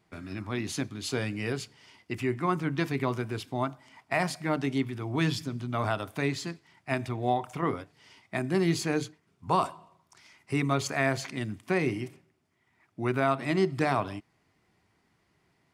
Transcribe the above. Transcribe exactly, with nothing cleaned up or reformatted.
And what he's simply saying is, if you're going through difficulty at this point, ask God to give you the wisdom to know how to face it and to walk through it. And then he says, but he must ask in faith without any doubting.